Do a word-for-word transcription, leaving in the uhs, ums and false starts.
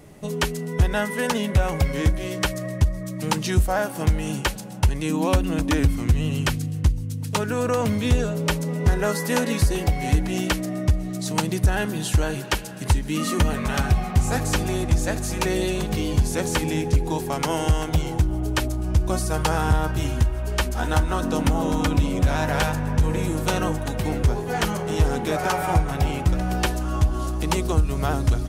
When I'm feeling down, baby, don't you fight for me when the world no day for me. I love still the same, baby. So when the time is right, it will be you and I. Sexy lady, sexy lady, sexy lady, go for mommy. Cause I'm happy, and I'm not the only rara. Tori you venom kukumba, yeah, get out from my nigga. And you gon' do my